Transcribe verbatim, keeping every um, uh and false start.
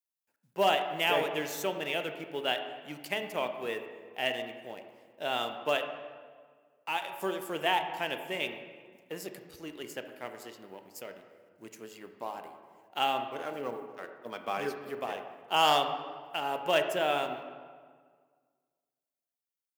But now right. there's so many other people that you can talk with at any point. Um, but I, for for that kind of thing, this is a completely separate conversation than what we started, which was your body. Um, what, I don't even know. Oh, my body. Your, your body. Um, uh, but um,